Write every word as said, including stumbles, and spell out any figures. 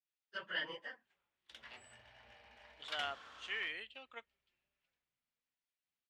¿Otro planeta? O sea, sí, yo creo